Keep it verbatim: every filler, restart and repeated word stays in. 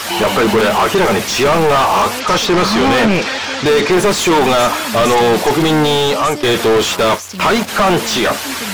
やっぱりこれ明らかに治安が悪化してますよね。で、警察庁があの国民にアンケートをした体感治安